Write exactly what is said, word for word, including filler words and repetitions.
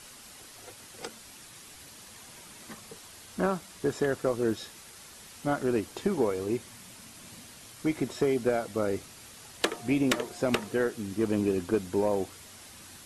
Now, this air filter is not really too oily. We could save that by beating out some dirt and giving it a good blow.